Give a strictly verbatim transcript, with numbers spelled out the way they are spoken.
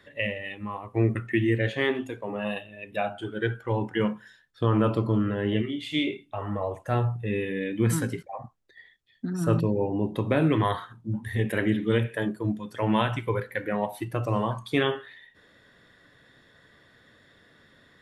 eh, ma comunque più di recente come viaggio vero e proprio sono andato con gli amici a Malta eh, due stati Mm, fa. È stato mm, molto bello, ma eh, tra virgolette anche un po' traumatico perché abbiamo affittato la macchina